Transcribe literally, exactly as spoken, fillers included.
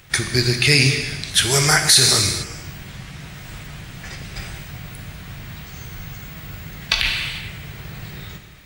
could be the key to a maximum.